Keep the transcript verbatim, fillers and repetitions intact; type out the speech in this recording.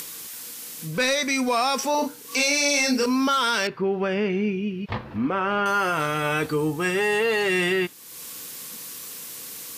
Baby waffle in the microwave, microwave.